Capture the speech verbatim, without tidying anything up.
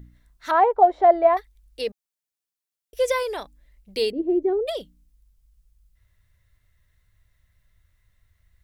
ହାଏ କୌଶଲ୍ୟା, ଏବେ ଯାଇନ? ଡେରି ହେଇଯାଉନି?